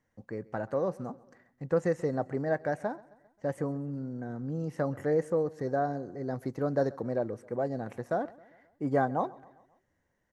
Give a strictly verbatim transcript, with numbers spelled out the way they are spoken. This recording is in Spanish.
como que para todos, ¿no? Entonces en la primera casa se hace una misa, un rezo, se da, el anfitrión da de comer a los que vayan a rezar y ya, ¿no?